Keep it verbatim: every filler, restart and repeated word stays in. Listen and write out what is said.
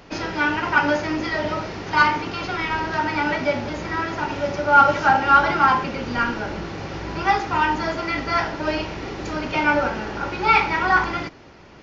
ഞങ്ങളുടെ കൺവേഴ്സൻസിൽ ഒരു ക്ലാരിഫിക്കേഷൻ വേണമെന്ന് പറഞ്ഞാൽ ഞങ്ങൾ ജഡ്ജസിനോട് സമീപിച്ചപ്പോൾ അവർ പറഞ്ഞു അവർ മാർക്ക് ഇട്ടിട്ടില്ല എന്ന് പറഞ്ഞു. നിങ്ങൾ സ്പോൺസേഴ്സിൻ്റെ അടുത്ത് പോയി ചോദിക്കാനാണ് പറഞ്ഞത്. പിന്നെ ഞങ്ങൾ അതിനൊരു